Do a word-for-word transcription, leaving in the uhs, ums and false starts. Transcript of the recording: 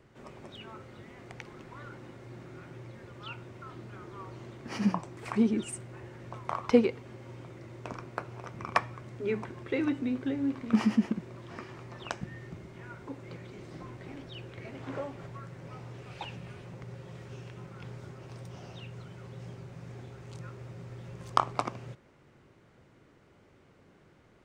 Please. Take it. You play with me, play with me. Oh, there it is. Okay, there it go.